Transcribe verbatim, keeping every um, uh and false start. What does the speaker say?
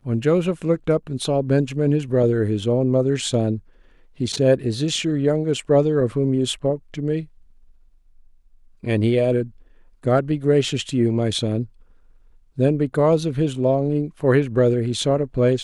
When Joseph looked up and saw Benjamin his brother, his own mother's son, he said, "Is this your youngest brother of whom you spoke to me?" And he added, "God be gracious to you, my son." Then because of his longing for his brother, he sought a place